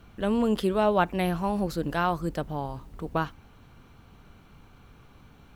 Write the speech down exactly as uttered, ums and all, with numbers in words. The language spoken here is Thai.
แล้วมึงคิดว่าวัดในห้องหกศูนย์เก้าคือจะพอถูกปะ